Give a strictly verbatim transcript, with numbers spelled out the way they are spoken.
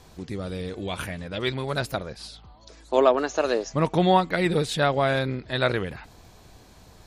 ejecutiva de U A G N. David, muy buenas tardes. Hola, buenas tardes. Bueno, ¿cómo ha caído ese agua en, en la ribera?